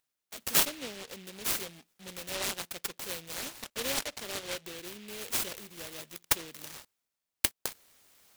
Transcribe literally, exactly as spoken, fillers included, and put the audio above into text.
Kisumu nĩ mũciĩ mũnene wa gatatũ Kenya ũrĩa ũkoragwo ndũrĩrĩ-inĩ cia iria rĩa Victoria.